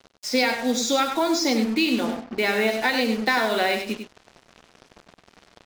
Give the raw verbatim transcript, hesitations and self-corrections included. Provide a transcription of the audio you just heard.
se acusó a Consentino de haber alentado la destitución